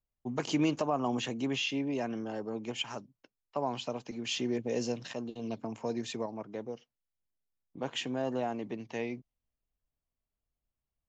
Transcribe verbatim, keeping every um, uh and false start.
والباك يمين طبعا لو مش هتجيب الشيبي يعني ما ما تجيبش حد. طبعا مش هتعرف تجيب الشيبي، فاذا خلي المكان فاضي وسيب عمر جابر. باك شمال يعني بنتايج.